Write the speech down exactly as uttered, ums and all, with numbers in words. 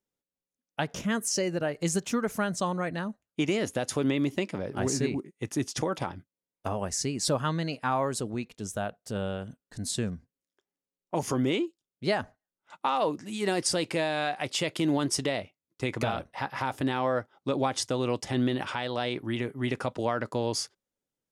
I can't say that I... Is the Tour de France on right now? It is. That's what made me think of it. I see. It's, it's tour time. Oh, I see. So how many hours a week does that uh, consume? Oh, for me? Yeah. Oh, you know, it's like uh, I check in once a day. Take about ha- half an hour, watch the little ten minute highlight, read a, read a couple articles.